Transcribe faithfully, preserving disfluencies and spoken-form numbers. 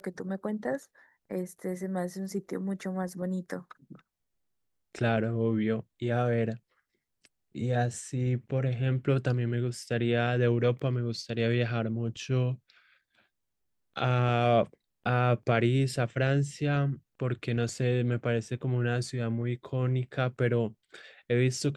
que tú me cuentas, este se me hace un sitio mucho más bonito. Claro, obvio. Y a ver, y así, por ejemplo, también me gustaría de Europa, me gustaría viajar mucho a, a París, a Francia, porque no sé, me parece como una ciudad muy icónica, pero he visto